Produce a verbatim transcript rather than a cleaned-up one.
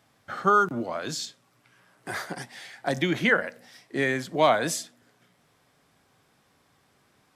heard was, I do hear it, is, was,